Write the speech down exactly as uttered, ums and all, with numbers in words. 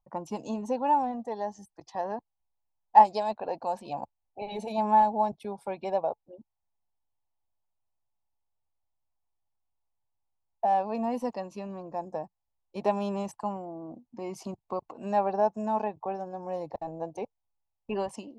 la canción y seguramente la has escuchado. Ah, ya me acordé cómo se llama. Eh, se llama Won't You Forget About Me. Ah, bueno, esa canción me encanta. Y también es como de synth pop. La verdad no recuerdo el nombre del cantante. Digo, sí,